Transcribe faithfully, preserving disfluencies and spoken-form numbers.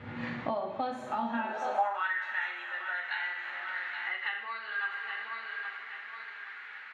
Oh, plus I'll have some more water tonight even, but I've, I've had more than enough. Had more than enough.